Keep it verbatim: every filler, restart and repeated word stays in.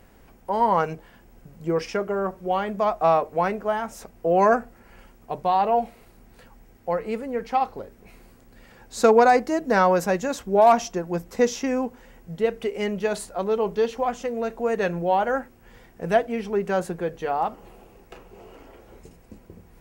on your sugar wine, uh, wine glass or a bottle or even your chocolate. So what I did now is I just washed it with tissue, dipped in just a little dishwashing liquid and water, and that usually does a good job.